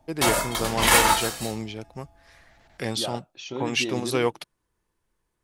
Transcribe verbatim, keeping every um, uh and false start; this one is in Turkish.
Ne de yakın zamanda olacak mı olmayacak mı? En son Ya şöyle konuştuğumuzda diyebilirim. yoktu.